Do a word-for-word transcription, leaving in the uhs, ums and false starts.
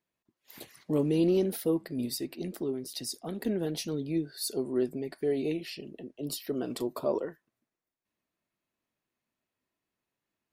Romanian folk music influenced his unconventional use of rhythmic variation and instrumental color.